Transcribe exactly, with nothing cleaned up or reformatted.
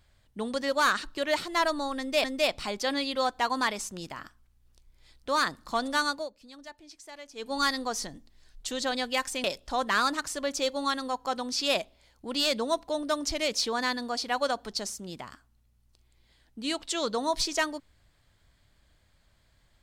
농부들과 학교를 하나로 모으는데 발전을 이루었다고 말했습니다. 또한 건강하고 균형 잡힌 식사를 제공하는 것은 주 저녁이 학생에게 더 나은 학습을 제공하는 것과 동시에 우리의 농업 공동체를 지원하는 것이라고 덧붙였습니다. 뉴욕주 농업시장국